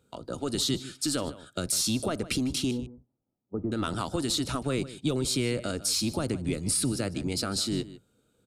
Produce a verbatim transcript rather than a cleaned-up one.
好的，或者是这种呃奇怪的拼贴，我觉得蛮好，或者是他会用一些呃奇怪的元素在里面，像是